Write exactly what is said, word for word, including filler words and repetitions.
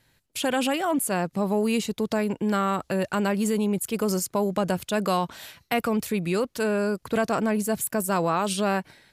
przerażające. Powołuje się tutaj na analizę niemieckiego zespołu badawczego Econtribute, która to analiza wskazała, że